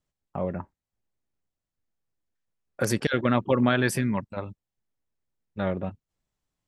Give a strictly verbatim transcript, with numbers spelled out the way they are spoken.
ahora. Así que de alguna forma él es inmortal, la verdad.